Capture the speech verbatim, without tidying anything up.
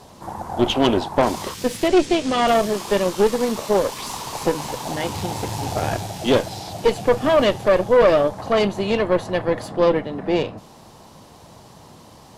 Which one is bunk? The steady-state model has been a withering corpse since nineteen sixty-five. Yes. Its proponent, Fred Hoyle, claims the universe never exploded into being.